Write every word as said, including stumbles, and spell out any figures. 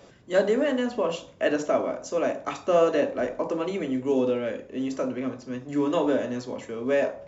ya they wear N_S watch at the start what so like after that like ultimately when you grow older right and you start to become a man you will not wear a N_S watch you will wear